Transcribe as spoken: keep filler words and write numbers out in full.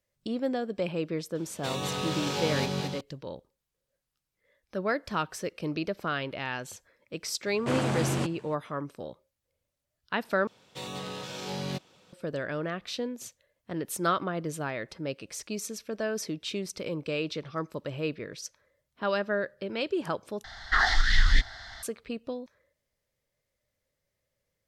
even though the behaviors themselves can be very predictable. The word toxic can be defined as extremely risky or harmful. I firmly for their own actions, and it's not my desire to make excuses for those who choose to engage in harmful behaviors. However, it may be helpful to toxic people